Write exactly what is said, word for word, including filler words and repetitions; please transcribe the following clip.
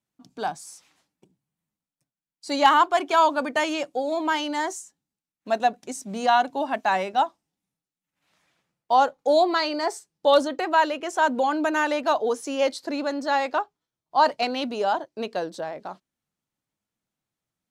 Plus. सो यहां पर क्या होगा बेटा, ये O माइनस मतलब इस बी आर को हटाएगा और O माइनस पॉजिटिव वाले के साथ बॉन्ड बना लेगा, O C H थ्री बन जाएगा और N A B R निकल जाएगा।